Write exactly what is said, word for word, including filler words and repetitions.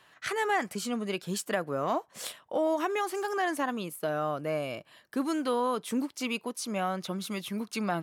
하나만 드시는 분들이 계시더라고요. 어, 한 명 생각나는 사람이 있어요. 네. 그분도 중국집이 꽂히면 점심에 중국집만